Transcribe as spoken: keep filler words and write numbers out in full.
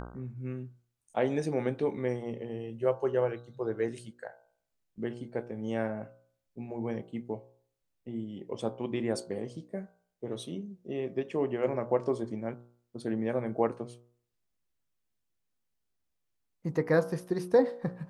Ujú. Ahí en ese momento me, eh, yo apoyaba al equipo de Bélgica. Bélgica tenía un muy buen equipo. Y, o sea, tú dirías Bélgica, pero sí, eh, de hecho llegaron a cuartos de final, los eliminaron en cuartos. ¿Y te quedaste triste?